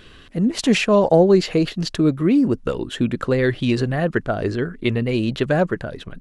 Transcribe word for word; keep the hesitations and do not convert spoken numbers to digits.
And Mister Shaw always hastens to agree with those who declare he is an advertiser in an age of advertisement.